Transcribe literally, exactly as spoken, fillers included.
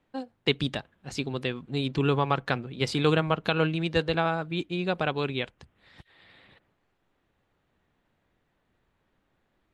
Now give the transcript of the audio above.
te pita, así como te, y tú lo vas marcando. Y así logras marcar los límites de la viga para poder guiarte.